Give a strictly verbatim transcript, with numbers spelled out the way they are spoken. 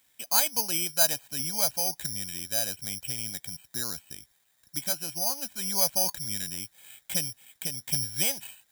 I believe that it's the U F O community that is maintaining the conspiracy. Because as long as the U F O community can, can convince